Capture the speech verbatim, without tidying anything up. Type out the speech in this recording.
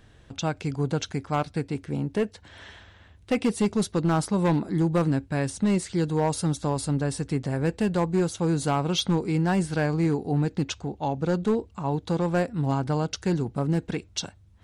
čak i gudački kvartet i kvintet, tek je ciklus pod naslovom Ljubavne pesme iz hiljadu osamsto osamdeset devete. dobio svoju završnu i najzreliju umetničku obradu autorove mladalačke ljubavne priče.